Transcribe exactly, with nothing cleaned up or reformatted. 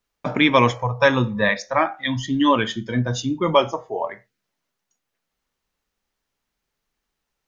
Apriva lo sportello di destra e un signore sui trentacinque balzò fuori.